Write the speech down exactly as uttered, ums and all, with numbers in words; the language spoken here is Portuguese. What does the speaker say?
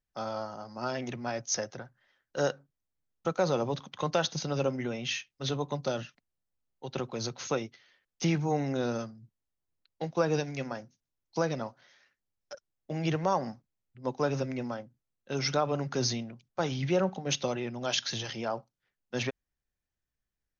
a mãe, irmã, etcétera. Ah, por acaso, olha, vou-te contar esta cena de Euromilhões, mas eu vou contar outra coisa que foi. Tive um, ah, um colega da minha mãe, colega não, um irmão de uma colega da minha mãe, ah, jogava num casino. Pá, e vieram com uma história, eu não acho que seja real, mas